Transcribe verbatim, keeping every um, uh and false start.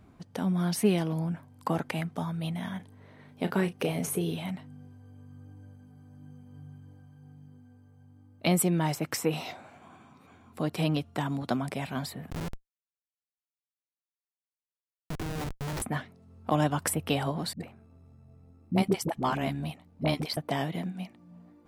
Että omaan sieluun, korkeimpaan minään ja kaikkeen siihen. Ensimmäiseksi voit hengittää muutaman kerran syvään. Olevaksi kehosi. Entistä paremmin, entistä täydemmin.